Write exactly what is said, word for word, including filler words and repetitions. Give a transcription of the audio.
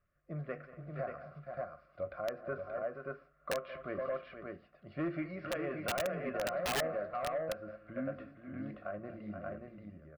Im sechsten Vers. Dort heißt es, heißt es, Gott spricht, Gott spricht. Ich will für Israel sein wie der Traum, dass es blüht wie eine Lilie.